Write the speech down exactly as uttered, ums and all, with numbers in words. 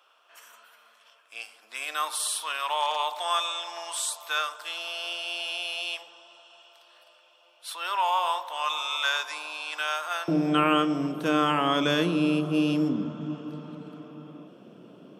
اهدنا الصراط المستقيم صراط الذين أنعمت عليهم